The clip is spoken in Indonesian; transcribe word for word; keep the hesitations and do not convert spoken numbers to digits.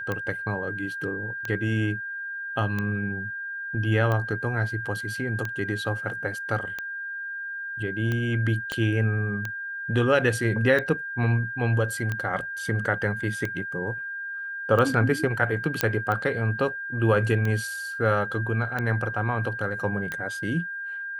direktur teknologis dulu. Jadi, mmm, dia waktu itu ngasih posisi untuk jadi software tester. Jadi bikin dulu ada sih dia itu mem membuat SIM card, SIM card yang fisik itu. Terus nanti SIM card itu bisa dipakai untuk dua jenis, eee, kegunaan. Yang pertama untuk telekomunikasi,